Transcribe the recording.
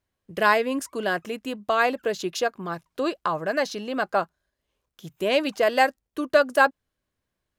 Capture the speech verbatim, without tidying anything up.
Driving स्कुलांतली ती बायल प्रशिक्षक मात्तूय आवडनाशिल्ली म्हाका. कितेंय विचारल्यार तुटक जाप